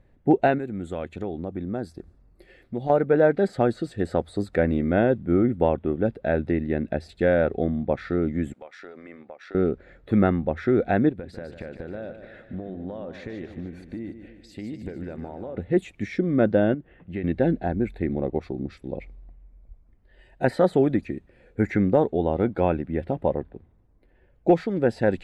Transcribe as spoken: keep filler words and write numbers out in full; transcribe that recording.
bu əmr müzakirə oluna bilməzdi. Müharibələrdə saysız hesabsız qənimət, böyük var-dövlət əldə edən əskər, onbaşı, yüzbaşı, minbaşı, tümənbaşı, əmir və sərkərdələr, molla, şeyx, müfti, seyid və üləmalar heç düşünmədən yenidən Əmir Teymura qoşulmuşdular. Əsas oydu ki, hökümdar onları qalibiyyətə aparırdı. Qoşun və sərkərdələr